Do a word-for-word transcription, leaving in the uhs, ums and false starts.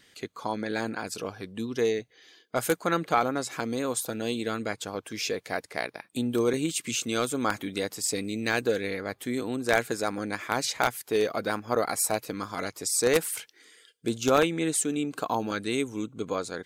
که کاملا از راه دوره و فکر کنم تا الان از همه استانهای ایران بچه ها توی شرکت کردن. این دوره هیچ پیش نیاز و محدودیت سنی نداره و توی اون ظرف زمان هشت هفته آدم ها رو از سطح مهارت صفر به جایی میرسونیم که آماده ورود به بازار